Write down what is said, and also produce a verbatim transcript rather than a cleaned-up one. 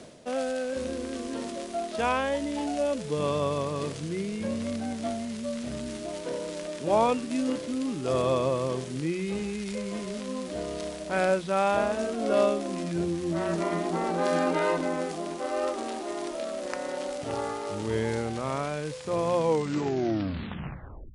Shining above me, want you to love me as I love you. When I saw you